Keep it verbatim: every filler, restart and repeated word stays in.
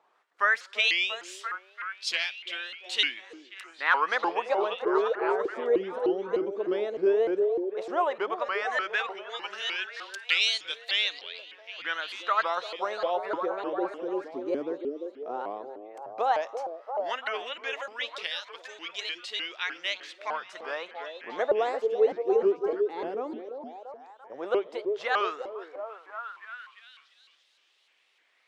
First Kings, chapter two. Now remember, we're going through our series on biblical manhood. It's really biblical manhood, biblical womanhood, and the family. We're going to start our spring off looking at all these things together. Uh, but I want to do a little bit of a recap before we get into our next part today. Remember last week we looked at Adam, and we looked at Job.